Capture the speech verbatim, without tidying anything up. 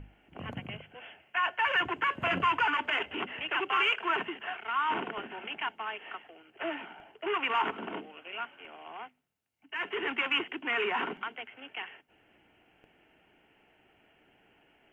Hätäkeskus. Tää, täällä joku tappaa toukaa nopeasti. Mikä joku tuli ikkunasti. Rauhoitu. Mikä paikkakunta? Uh, Ulvila. Ulvila, joo. Tähtisentie viisikymmentäneljä. Anteeksi, mikä?